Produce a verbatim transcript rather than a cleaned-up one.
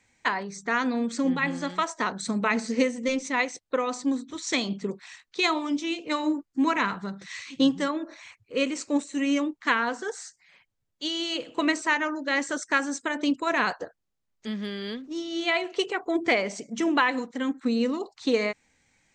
Tá? Não são bairros Uhum. afastados, são bairros residenciais próximos do centro, que é onde eu morava. Uhum. Então, eles construíam casas e começaram a alugar essas casas para temporada. Uhum. E aí, o que que acontece? De um bairro tranquilo, que é